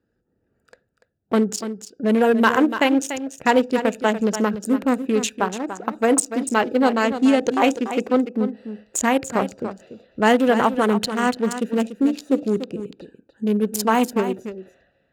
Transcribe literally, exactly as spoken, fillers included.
Und Und wenn du damit wenn mal du damit mal anfängst, anfängst, kann ich dir kann ich dir versprechen, es versprechen, macht das macht super viel super viel Spaß, Spaß, auch wenn's auch dich wenn's mal dich immer mal mal immer hier mal hier dreißig dreißig Sekunden Sekunden Zeit Zeit kostet, kostet, weil du dann weil auch du mal dann an 'nem auch mal an 'nem Tag, wo's dir Tag, wo's dir vielleicht nicht so vielleicht gut nicht so geht, geht, an dem du an dem du zweifelst, zweifelst